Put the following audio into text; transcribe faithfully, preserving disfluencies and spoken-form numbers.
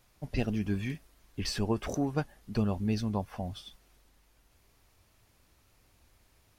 Perdus de vue, ils se retrouvent dans leur maison d'enfance.